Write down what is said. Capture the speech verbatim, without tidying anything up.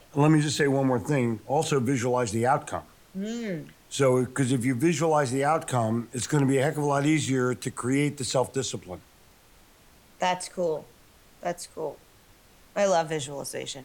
And let me just say one more thing. Also visualize the outcome. Mm. So, because if you visualize the outcome, it's going to be a heck of a lot easier to create the self-discipline. That's cool. That's cool. I love visualization.